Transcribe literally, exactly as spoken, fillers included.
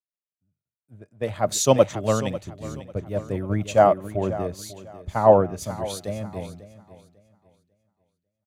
they have so much learning to do, but yet they reach out for this power, this understanding